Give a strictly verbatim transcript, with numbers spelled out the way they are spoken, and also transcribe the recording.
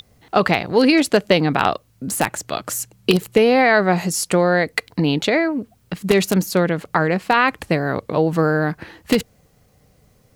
Okay, well, here's the thing about sex books. If they're of a historic nature, if there's some sort of artifact, they're over fifty